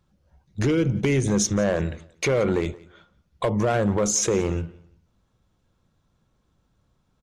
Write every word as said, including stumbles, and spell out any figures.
"Good business man, Curly," O'Brien was saying.